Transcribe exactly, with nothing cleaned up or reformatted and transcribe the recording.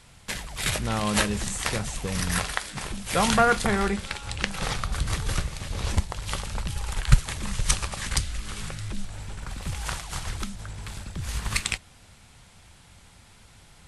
No, that is disgusting. Don't bother, Peyote.